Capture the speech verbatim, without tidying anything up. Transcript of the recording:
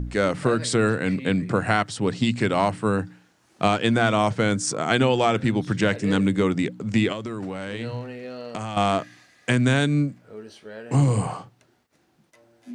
uh, Ferkser and and perhaps what he could offer uh, in that offense. I know a lot of people projecting them to go to the the other way, uh, and then. Oh,